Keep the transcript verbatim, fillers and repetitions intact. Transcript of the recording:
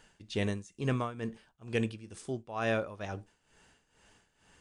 Jennings. In a moment, I'm going to give you the full bio of our